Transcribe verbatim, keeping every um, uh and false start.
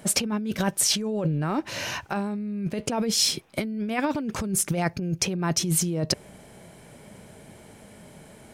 Das Thema Migration, ne, ähm, wird, glaube ich, in mehreren Kunstwerken thematisiert.